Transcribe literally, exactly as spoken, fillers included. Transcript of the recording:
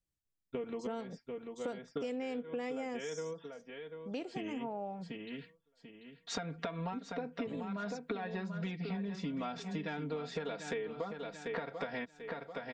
Los Son, lugares, los son, lugares ¿tienen costeros, playas playeros, playeros, vírgenes sí, o sí, sí. Santa Marta Santa tiene Marta más tiene playas más vírgenes y playas más vírgenes y tirando más hacia la tirando selva. hacia la selva. Cartagena, Cartagena